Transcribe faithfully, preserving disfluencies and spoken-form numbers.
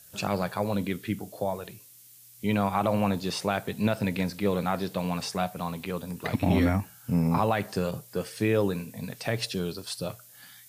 I was like, I want to give people quality. You know, I don't want to just slap it. Nothing against Gildan. I just don't want to slap it on a Gildan. Like, Come on here. now. Mm. I like the, the feel and, and the textures of stuff.